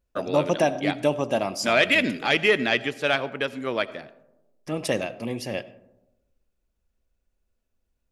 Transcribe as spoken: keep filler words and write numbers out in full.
Don't put that. Yeah. Don't put that on. No, I didn't. I didn't. I just said I hope it doesn't go like that. Don't say that. Don't even say it.